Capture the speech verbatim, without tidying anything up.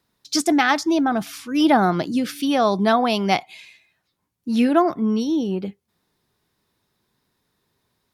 Just imagine the amount of freedom you feel knowing that you don't need